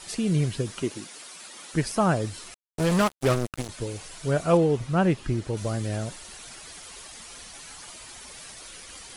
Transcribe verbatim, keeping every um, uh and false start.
Seniors said Kitty. Besides, we're not young people. We're old, married people by now.